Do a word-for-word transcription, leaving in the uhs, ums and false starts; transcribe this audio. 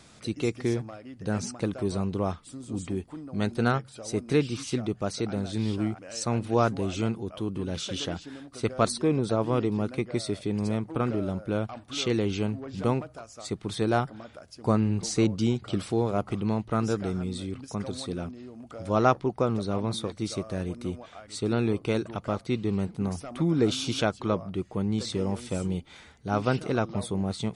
tickets que dans quelques endroits ou deux. Maintenant, c'est très difficile de passer dans une rue sans voir des jeunes autour de la chicha. C'est parce que nous avons remarqué que ce phénomène prend de l'ampleur chez les jeunes. Donc, c'est pour cela qu'on s'est dit qu'il faut rapidement prendre des mesures contre cela. Voilà pourquoi nous avons sorti cet arrêté, selon lequel, à partir de maintenant, tous les chicha clubs de Kony seront fermés. La vente et la consommation